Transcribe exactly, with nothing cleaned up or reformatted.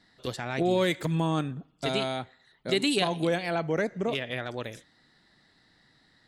dosa lagi. Woi, come on. Jadi uh, jadi ya mau gue yang elaborate, bro. Iya, elaborate.